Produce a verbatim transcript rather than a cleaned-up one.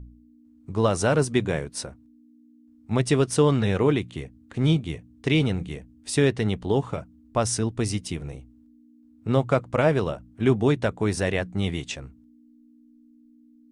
Глаза разбегаются. Мотивационные ролики, книги, тренинги – все это неплохо, посыл позитивный. Но, как правило, любой такой заряд не вечен.